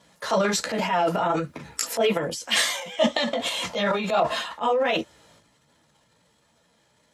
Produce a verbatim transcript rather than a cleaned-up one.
colors could have um, flavors. There we go. All right.